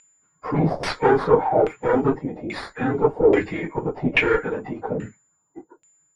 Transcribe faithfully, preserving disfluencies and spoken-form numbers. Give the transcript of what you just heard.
Priests also have all the duties and authority of a teacher and a deacon.